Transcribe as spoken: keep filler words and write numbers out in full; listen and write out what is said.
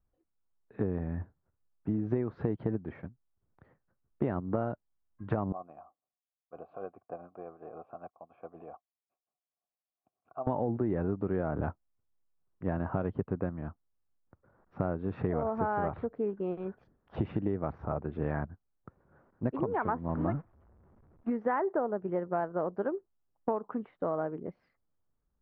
Ee, bir Zeus heykeli düşün. Bir anda canlanıyor. Böyle söylediklerini duyabiliyor ya da seninle konuşabiliyor. Ama olduğu yerde duruyor hala. Yani hareket edemiyor. Sadece şey var, sesi Oha var. çok ilginç. Kişiliği var sadece yani. Ne Bilmiyorum konuşurdun aslında onunla? güzel de olabilir bu arada o durum. Korkunç da olabilir.